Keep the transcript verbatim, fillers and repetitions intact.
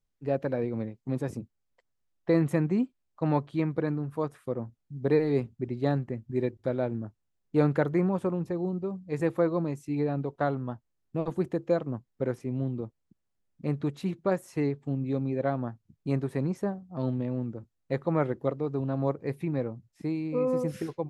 Ya te la digo, mire, comienza así. Te encendí como quien prende un fósforo, breve, brillante, directo al alma. Y aunque ardimos solo un segundo, ese fuego me sigue dando calma. No fuiste eterno, pero sí mundo. En tu chispa se fundió mi drama, y en tu ceniza aún me hundo. Es como el recuerdo de un amor efímero. Sí, se sintió Uf, como